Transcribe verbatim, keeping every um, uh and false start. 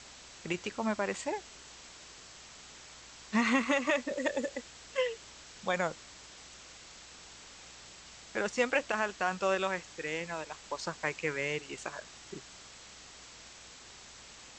Crítico, me parece. Bueno, pero siempre estás al tanto de los estrenos, de las cosas que hay que ver y esas.